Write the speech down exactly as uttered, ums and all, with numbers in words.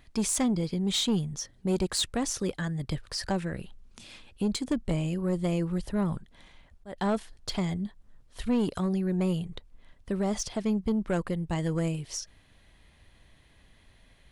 descended in machines made expressly on the discovery into the bay where they were thrown, but of ten, three only remained, the rest having been broken by the waves.